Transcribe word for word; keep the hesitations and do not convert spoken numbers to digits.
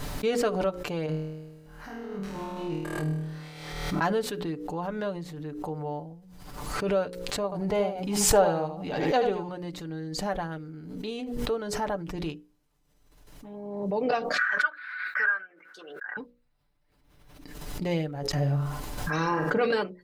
위에서 그렇게 한 분이 많을 수도 있고 한 명일 수도 있고 뭐 그렇죠. 근데 있어요. 열렬히 응원해주는 사람이 또는 사람들이. 어, 뭔가 가족 그런 느낌인가요? 네, 맞아요. 아, 그러면